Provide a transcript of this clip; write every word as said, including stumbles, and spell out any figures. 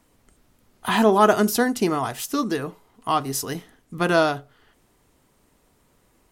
I had a lot of uncertainty in my life. Still do, obviously. But uh,